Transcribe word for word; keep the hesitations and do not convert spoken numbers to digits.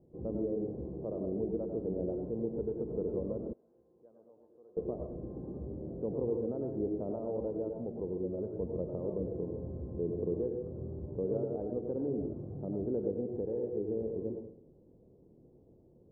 También para mí es muy grato señalar que muchas de estas personas de paz son profesionales y están ahora ya como profesionales contratados dentro del proyecto. Entonces ahí no termina. A mí se les da ese interés, ese, ese